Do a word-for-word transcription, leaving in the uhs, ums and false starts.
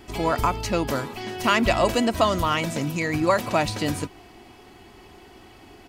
for October. Time to open the phone lines and hear your questions.